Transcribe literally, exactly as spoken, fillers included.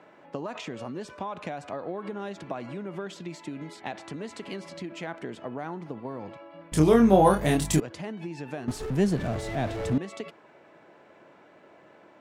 The lectures on this podcast are organized by university students at Thomistic Institute chapters around the world. To learn more and to attend these events, visit us at Thomistic